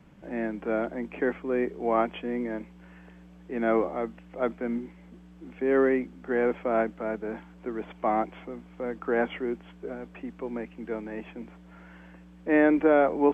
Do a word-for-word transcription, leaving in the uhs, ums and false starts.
and uh, and carefully watching. And you know, I've I've been very gratified by the, the response of uh, grassroots uh, people making donations. And uh, we'll